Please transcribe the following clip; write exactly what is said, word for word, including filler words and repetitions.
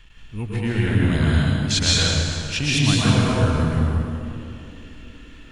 Look here, young man, he said. She's my daughter.